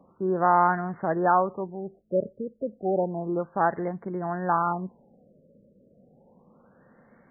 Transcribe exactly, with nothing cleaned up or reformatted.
si va, non so, di autobus per tutto oppure è meglio farli anche lì online?